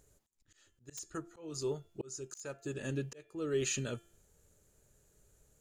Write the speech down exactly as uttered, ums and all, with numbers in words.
This proposal was accepted and a declaration of